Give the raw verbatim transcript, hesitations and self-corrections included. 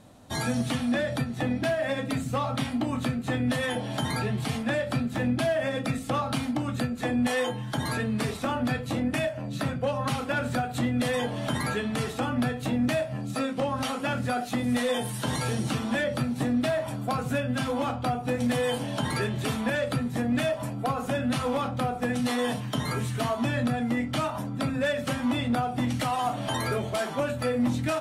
真真的，真真的，第三并不真真的，真真的，真真的，第三并不真真的，真的上来亲的，是不让大家亲的，真的上来亲的，是不让大家亲的，真真的，真真的，花生的我打的呢，真真的，真真的，花生的我打的呢，不是他们的米咖，就来自米那地咖，都坏过的米咖。